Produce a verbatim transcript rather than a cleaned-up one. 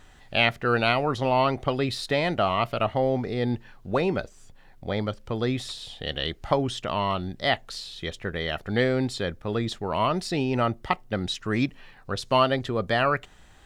after an hours-long police standoff at a home in Weymouth. Weymouth police, in a post on X yesterday afternoon, said police were on scene on Putnam Street responding to a barricade